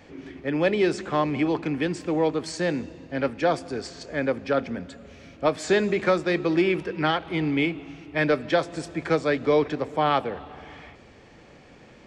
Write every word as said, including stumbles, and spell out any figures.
And when he is come, he will convince the world of sin and of justice and of judgment. Of sin because they believed not in me, and of justice because I go to the Father,